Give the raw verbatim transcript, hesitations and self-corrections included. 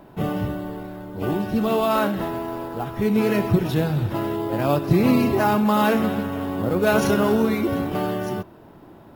Ultima oară, la când îi recurgea, era o atâtea mare, mă ruga să nu uit